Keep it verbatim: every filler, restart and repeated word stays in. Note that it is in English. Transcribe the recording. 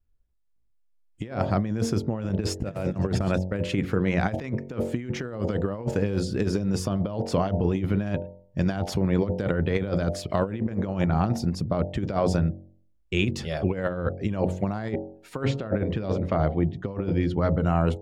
Yeah, I mean, this is more than just uh, numbers on a spreadsheet for me. I think the future of the growth is is in the Sun Belt, so I believe in it. And that's when we looked at our data, that's already been going on since about two thousand eight, yeah. where, you know, when I first started in two thousand five, we'd go to these webinars,